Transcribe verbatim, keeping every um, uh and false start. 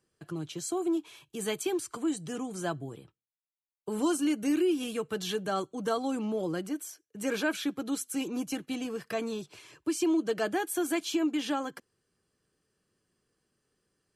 окно часовни и затем сквозь дыру в заборе. Возле дыры ее поджидал удалой молодец, державший под узцы нетерпеливых коней, посему догадаться, зачем бежала